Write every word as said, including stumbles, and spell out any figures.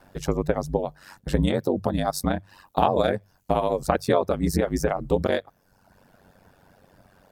čo to teraz bola. Takže nie je to úplne jasné, ale uh, zatiaľ tá vízia vyzerá dobre.